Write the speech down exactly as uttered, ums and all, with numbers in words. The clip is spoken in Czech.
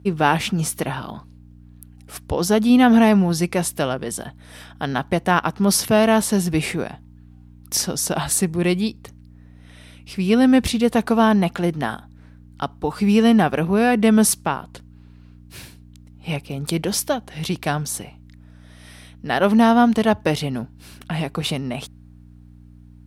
vášní strhal. V pozadí nám hraje muzika z televize a napjatá atmosféra se zvyšuje. Co se asi bude dít? Chvíli mi přijde taková neklidná a po chvíli navrhuje, jdeme spát. Jak jen tě dostat, říkám si. Narovnávám teda peřinu a jakože nechci.